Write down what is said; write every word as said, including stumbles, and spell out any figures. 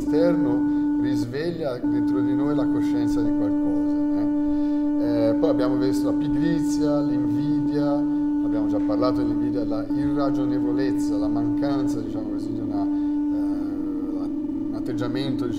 esterno risveglia dentro di noi la coscienza di qualcosa. Eh? Eh, poi abbiamo visto la pigrizia, l'invidia, abbiamo già parlato dell'invidia, la irragionevolezza, la mancanza, diciamo così, di una, eh, un atteggiamento, diciamo,